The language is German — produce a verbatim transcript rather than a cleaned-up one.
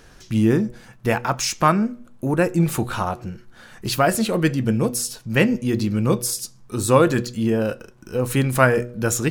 Spiel, der Abspann oder Infokarten. Ich weiß nicht, ob ihr die benutzt. Wenn ihr die benutzt, solltet ihr auf jeden Fall das